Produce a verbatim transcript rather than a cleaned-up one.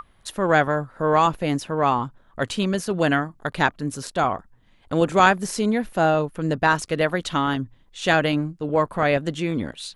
Forever, hurrah fans, hurrah. Our team is a winner, our captain's a star. And we'll drive the senior foe from the basket every time, shouting the war cry of the juniors.